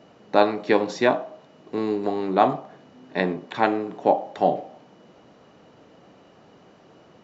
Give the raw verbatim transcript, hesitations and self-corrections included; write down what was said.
Tan Keong Saik, Ng Woon Lam and Kan Kwok Toh